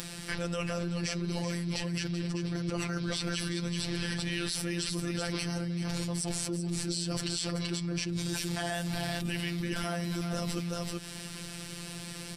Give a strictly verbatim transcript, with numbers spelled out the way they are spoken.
And they're not no should go in, should be put in the harbor, such feelings, is faced with a icon, of fulfilling his self-destructive mission, mission, and living behind another, another.